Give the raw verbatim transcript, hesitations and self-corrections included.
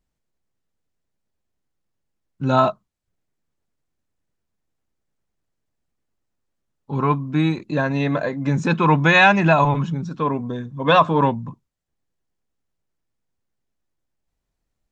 لا. أوروبي يعني م- جنسيته أوروبية يعني؟ لا، هو مش جنسيته أوروبية، هو بيلعب في أوروبا.